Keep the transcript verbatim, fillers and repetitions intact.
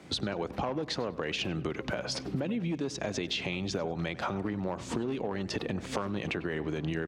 was met with public celebration in Budapest. Many view this as a change that will make Hungary more freely oriented and firmly integrated within Europe.